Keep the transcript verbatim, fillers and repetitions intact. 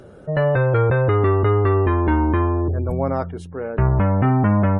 and the one octave spread.